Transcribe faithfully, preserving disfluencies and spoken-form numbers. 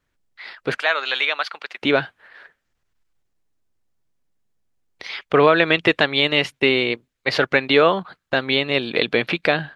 Pues claro, de la liga más competitiva. Probablemente también este me sorprendió también el, el Benfica.